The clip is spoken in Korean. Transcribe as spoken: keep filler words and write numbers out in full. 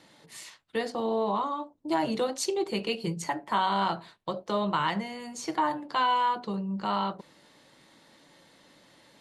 그래서, 아, 그냥 이런 취미 되게 괜찮다. 어떤 많은 시간과 돈과